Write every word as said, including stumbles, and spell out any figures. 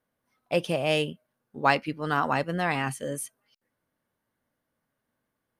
aka white people not wiping their asses.